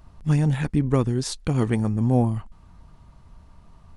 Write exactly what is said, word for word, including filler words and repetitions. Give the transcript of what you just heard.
My unhappy brother is starving on the moor.